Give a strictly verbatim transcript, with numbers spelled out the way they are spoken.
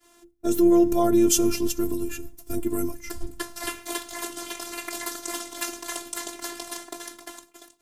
as the World Party of Socialist Revolution. Thank you very much.